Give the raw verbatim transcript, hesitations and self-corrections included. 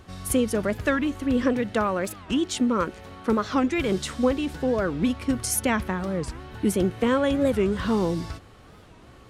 saves over three thousand three hundred dollars each month from one hundred twenty-four recouped staff hours using Valley Living Home.